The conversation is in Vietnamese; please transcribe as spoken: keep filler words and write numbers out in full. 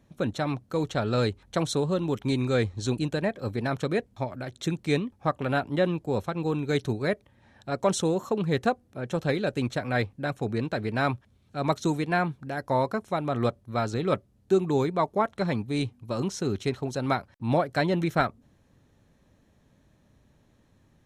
phần trăm câu trả lời trong số hơn một nghìn người dùng Internet ở Việt Nam cho biết họ đã chứng kiến hoặc là nạn nhân của phát ngôn gây thù ghét. À, con số không hề thấp à, cho thấy là tình trạng này đang phổ biến tại Việt Nam. À, mặc dù Việt Nam đã có các văn bản luật và giới luật tương đối bao quát các hành vi và ứng xử trên không gian mạng, mọi cá nhân vi phạm